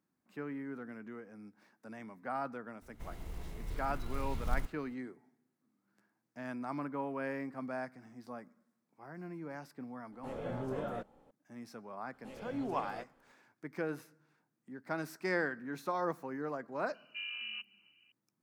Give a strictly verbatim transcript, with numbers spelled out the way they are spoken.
kill you. They're going to do it in the name of God. They're going to think like, it's God's will that I kill you. And I'm going to go away and come back. And he's like, why are none of you asking where I'm going? And he said, well, I can tell you why. Because you're kind of scared. You're sorrowful. You're like, what?